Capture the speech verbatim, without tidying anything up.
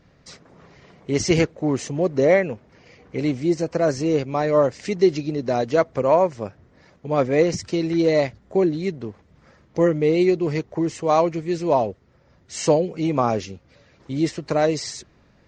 Esse recurso moderno, ele visa trazer maior fidedignidade à prova, uma vez que ele é colhido por meio do recurso audiovisual, som e imagem. E isso traz